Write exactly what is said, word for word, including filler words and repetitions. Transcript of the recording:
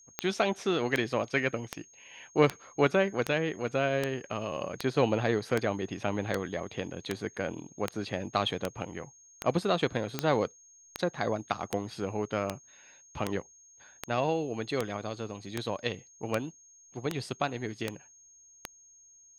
就上次我跟你说这个东西，我我在我在我在呃，就是我们还有社交媒体上面还有聊天的，就是跟我之前大学的朋友，而、不是大学朋友，是在我在台湾打工时候的朋友，然后我们就有聊到这东西，就说，哎，我们我们有十八年没有见了，